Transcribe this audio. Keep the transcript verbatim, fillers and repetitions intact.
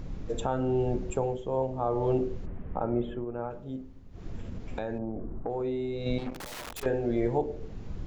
Chan Chong-song, Harun Amisunati, and Ooi Chen. We hope